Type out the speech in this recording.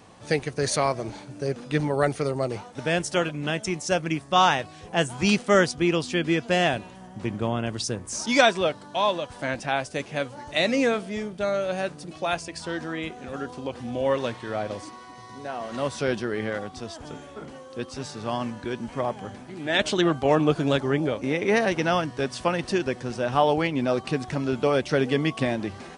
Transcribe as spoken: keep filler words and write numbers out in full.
think if they saw them. They'd give them a run for their money. The band started in nineteen seventy-five as the first Beatles tribute band. Been going ever since. You guys look all look fantastic. Have any of you done, had some plastic surgery in order to look more like your idols? No, no surgery here. It's just, it's just is on good and proper. You naturally were born looking like Ringo. Yeah, yeah. You know, and it's funny too because at Halloween, you know, the kids come to the door, they try to give me candy.